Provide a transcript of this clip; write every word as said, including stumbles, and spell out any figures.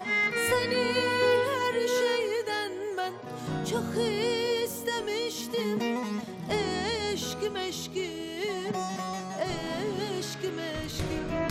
Seni her şeyden ben çok istemiştim. Eşkim eşkim, eşkim eşkim.